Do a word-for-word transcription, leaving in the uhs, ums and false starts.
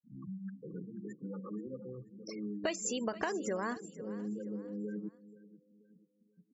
Спасибо, как дела?